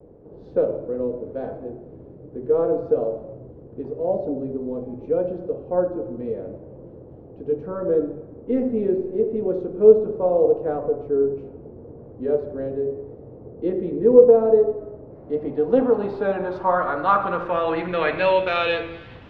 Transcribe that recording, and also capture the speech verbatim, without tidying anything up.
set up right off the bat. And that God himself is ultimately the one who judges the heart of man to determine if he is if he was supposed to follow the Catholic Church, yes, granted, if he knew about it, if he deliberately said in his heart, I'm not going to follow even though I know about it,